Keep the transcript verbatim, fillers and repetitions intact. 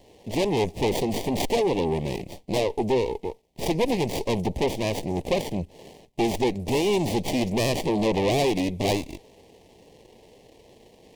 gender of persons can skeletal remains. Now, the significance of the person asking the question is that gains achieve national notoriety by